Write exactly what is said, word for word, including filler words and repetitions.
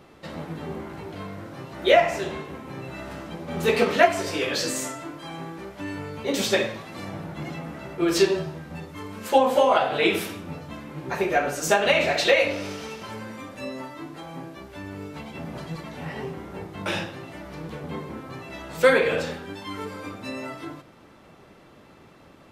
Yes, the complexity of it is interesting. It was in four four, I believe. I think that was the seven eight, actually. Very good.